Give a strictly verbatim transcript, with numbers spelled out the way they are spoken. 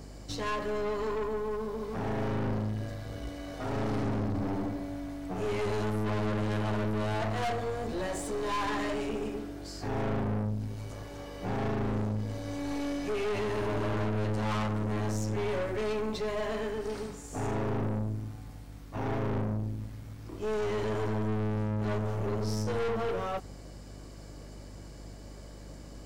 Shadow, here forever endless night, here the darkness rearranges, here the crucible of